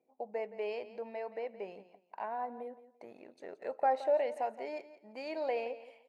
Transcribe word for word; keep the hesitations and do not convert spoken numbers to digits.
O bebê do meu bebê. Ai, meu Deus, eu, eu quase chorei só de, de ler